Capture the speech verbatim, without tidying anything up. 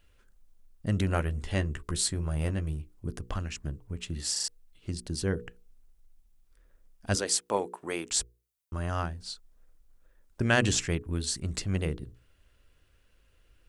and do not intend to pursue my enemy with the punishment which is his desert." As I spoke, rage split in my eyes. The magistrate was intimidated.